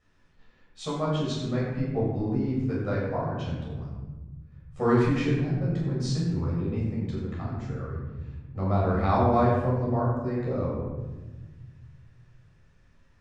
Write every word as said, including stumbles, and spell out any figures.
so much as to make people believe that they are gentlemen. For if you should happen to insinuate anything to the contrary, no matter how wide from the mark they go,